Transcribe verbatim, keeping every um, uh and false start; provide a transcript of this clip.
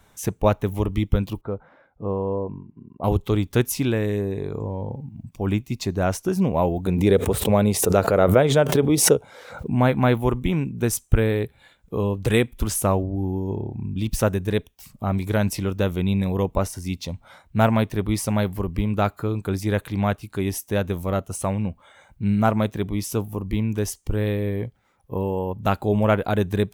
se poate vorbi, pentru că uh, autoritățile uh, politice de astăzi nu au o gândire postumanistă. Dacă ar avea, nici n-ar trebui să mai, mai vorbim despre uh, dreptul sau uh, lipsa de drept a migranților de a veni în Europa, să zicem. N-ar mai trebui să mai vorbim dacă încălzirea climatică este adevărată sau nu. N-ar mai trebui să vorbim despre uh, dacă omul are, are drept